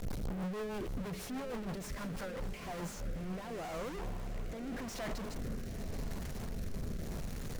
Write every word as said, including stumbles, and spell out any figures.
the, the feeling of discomfort has mellowed, then you can start to